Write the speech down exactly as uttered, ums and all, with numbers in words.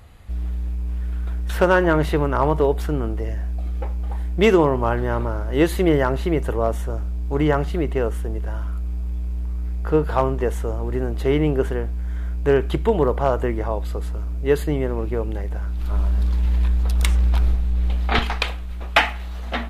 선한 양심은 아무도 없었는데 믿음으로 말미암아 예수님의 양심이 들어와서 우리 양심이 되었습니다. 그 가운데서 우리는 죄인인 것을 늘 기쁨으로 받아들이게 하옵소서. 예수님의 이름으로 기도합나이다. 아멘.